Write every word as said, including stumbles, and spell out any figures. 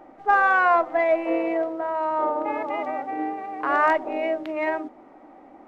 for thee, Lord. I give him